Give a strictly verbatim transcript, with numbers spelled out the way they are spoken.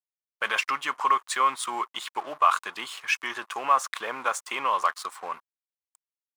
Bei der Studioproduktion zu »Ich beobachte dich« spielte Thomas Klemm das Tenorsaxophon.